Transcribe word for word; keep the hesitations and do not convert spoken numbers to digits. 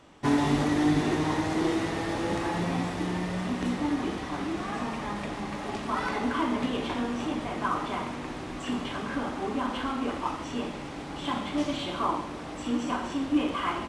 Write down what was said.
请乘客不要超越黄线，上车的时候请小心月台。